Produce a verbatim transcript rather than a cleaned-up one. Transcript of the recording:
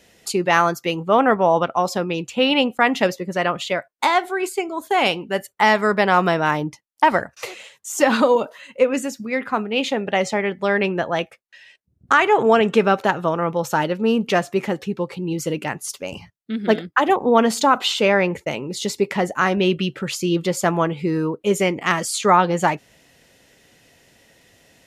to balance being vulnerable, but also maintaining friendships because I don't share every single thing that's ever been on my mind ever. So it was this weird combination, but I started learning that like, I don't want to give up that vulnerable side of me just because people can use it against me. Mm-hmm. Like, I don't want to stop sharing things just because I may be perceived as someone who isn't as strong as I